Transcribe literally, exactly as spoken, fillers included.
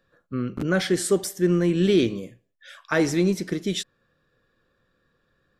нашей собственной лени. А, извините, критически